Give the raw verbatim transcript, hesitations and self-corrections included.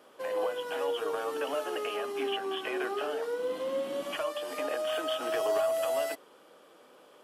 And west pedals are around eleven A M Eastern Standard Time. Fountain Inn and Simpsonville around eleven.